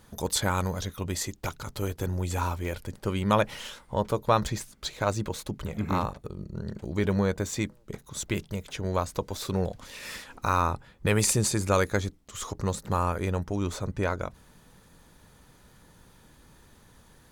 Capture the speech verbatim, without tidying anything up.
k oceánu a řekl by si, tak a to je ten můj závěr, teď to vím, ale ono to k vám přichází postupně mm-hmm. a uvědomujete si jako zpětně, k čemu vás to posunulo. A nemyslím si zdaleka, že tu schopnost má jenom pouze Santiago.